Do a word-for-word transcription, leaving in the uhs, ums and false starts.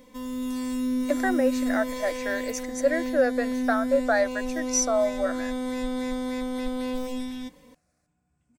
Information architecture is considered to have been founded by Richard Saul Wurman.